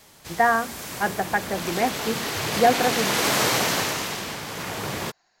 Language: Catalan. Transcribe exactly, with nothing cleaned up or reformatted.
artefactes domèstics i altres